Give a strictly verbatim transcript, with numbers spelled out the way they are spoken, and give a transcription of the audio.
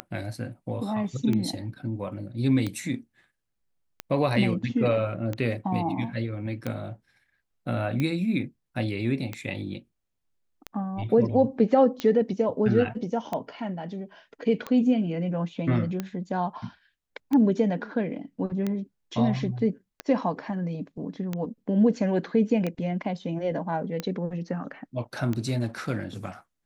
好像是我好多以前看过那个一个美剧，包括还有那个呃对美剧，还有那个呃越狱啊，也有一点悬疑。啊，我我比较觉得比较，我觉得比较好看的，就是可以推荐你的那种悬疑的，就是叫《看不见的客人》，我觉得真的是最、哦、最好看的一部。就是我我目前如果推荐给别人看悬疑类的话，我觉得这部是最好看。哦，看不见的客人是吧？